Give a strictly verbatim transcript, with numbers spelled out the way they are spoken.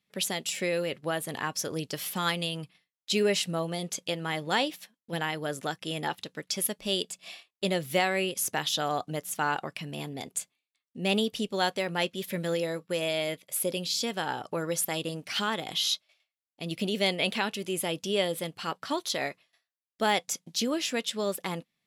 percent true. It was an absolutely defining Jewish moment in my life when I was lucky enough to participate in a very special mitzvah or commandment. Many people out there might be familiar with sitting Shiva or reciting Kaddish, and you can even encounter these ideas in pop culture. But Jewish rituals and